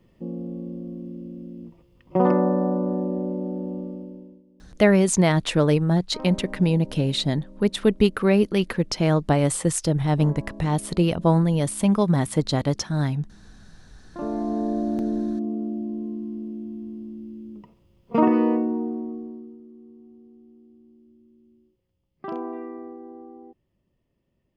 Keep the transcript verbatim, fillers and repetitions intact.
There is naturally much intercommunication, which would be greatly curtailed by a system having the capacity of only a single message at a time.